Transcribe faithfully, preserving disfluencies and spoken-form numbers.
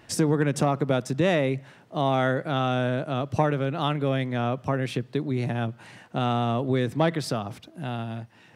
that we're going to talk about today are uh, uh, part of an ongoing uh, partnership that we have uh, with Microsoft. Uh,